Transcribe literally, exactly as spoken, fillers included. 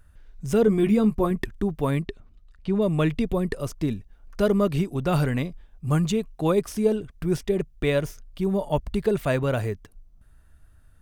जर medium point two point किंवा multi point असतील तर मग ही उदाहरणे म्हणजे कोएक्सियल ट्विस्टेड पेयर्स किंवा ऑप्टिकल फायबर आहेत.